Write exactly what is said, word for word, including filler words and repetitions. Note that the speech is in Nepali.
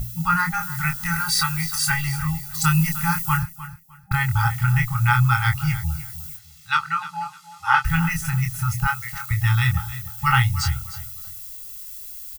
परम्परागत नृत्य र संगीत शैलीहरू संगीतकार नारायण भातखण्डेको नाममा राखिएको लखनऊको भातखण्डे संगीत संस्थान विश्वविद्यालयमा पढाइन्छ।